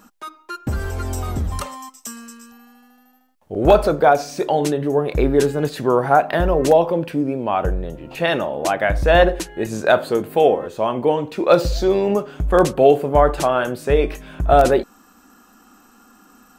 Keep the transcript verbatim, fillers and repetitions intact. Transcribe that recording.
What's up guys, it's all Ninja wearing aviators and a superhero hat, and welcome to the Modern Ninja channel. Like I said, this is episode four, so I'm going to assume for both of our time's sake uh, that